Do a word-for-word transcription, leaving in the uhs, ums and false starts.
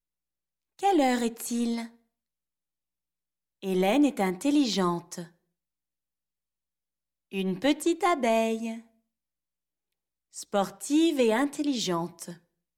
Quelle heure est-il? Hélène est intelligente. Une petite abeille. Sportive et intelligente.